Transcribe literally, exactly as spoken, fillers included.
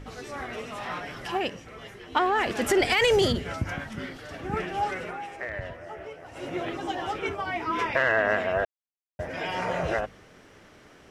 Okay. All right, it's an enemy. Look in my eye.